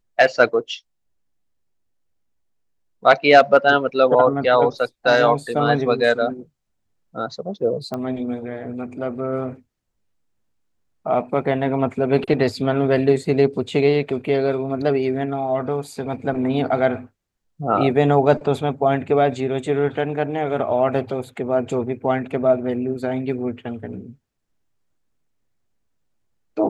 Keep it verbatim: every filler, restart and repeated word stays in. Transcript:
ऐसा कुछ। बाकी आप बताएं मतलब और क्या हो सकता है ऑप्टिमाइज वगैरह। हाँ समझ गए समझ में गए। मतलब आपका कहने का मतलब है कि डेसिमल वैल्यू इसीलिए पूछी गई है क्योंकि अगर वो मतलब इवन और ऑड उससे मतलब नहीं है। अगर हाँ इवन होगा तो उसमें पॉइंट के बाद जीरो जीरो रिटर्न करने, अगर ऑड है तो उसके बाद जो भी पॉइंट के बाद वैल्यूज आएंगे वो रिटर्न करनी। तो